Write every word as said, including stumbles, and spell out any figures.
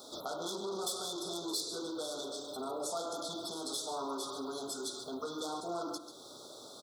I believe we must maintain this good advantage, and I will fight to keep Kansas farmers and ranchers and bring down foreign